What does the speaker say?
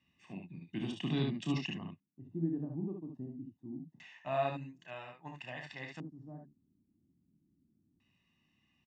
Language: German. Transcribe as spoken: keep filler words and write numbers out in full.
gefunden. Würdest du dem zustimmen? Ich stimme dir da hundertprozentig zu ähm, äh, und greife gleich sozusagen